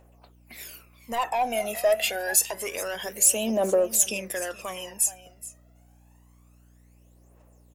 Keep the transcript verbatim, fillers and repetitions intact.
Not all manufacturers of the era had the same number of scheme for their planes.